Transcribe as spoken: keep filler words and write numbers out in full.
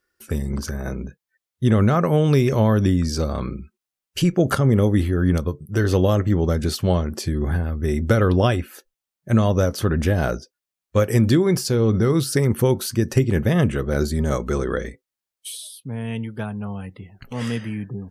things. And, you know, not only are these um, people coming over here, you know, the, there's a lot of people that just want to have a better life and all that sort of jazz. But in doing so, those same folks get taken advantage of, as you know, Billy Ray. Man, you got no idea. Well, maybe you do.